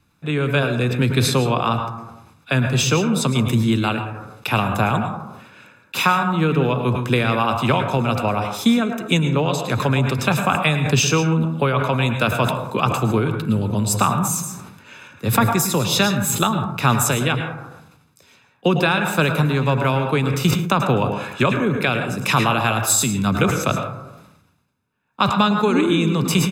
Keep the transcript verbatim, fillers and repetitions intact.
Det är ju väldigt mycket så att en person som inte gillar karantän kan ju då uppleva att jag kommer att vara helt inlåst. Jag kommer inte att träffa en person och jag kommer inte att få, att få gå ut någonstans. Det är faktiskt så känslan kan säga. Och därför kan det ju vara bra att gå in och titta på. Jag brukar kalla det här att syna bluffen. Att man går in och tittar